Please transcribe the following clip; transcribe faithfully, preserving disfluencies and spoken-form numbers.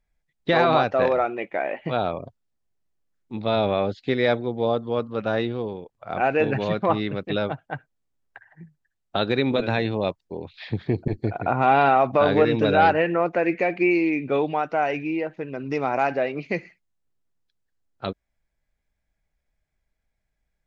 क्या तो बात माता है। और आने का है। वाह वाह। वाह वाह, उसके लिए आपको बहुत बहुत बधाई हो। अरे आपको बहुत ही मतलब धन्यवाद। अग्रिम बधाई हो आपको। हाँ, अब अब अग्रिम बधाई। इंतजार है नौ तारीख का कि गौ माता आएगी या फिर नंदी महाराज आएंगे। अब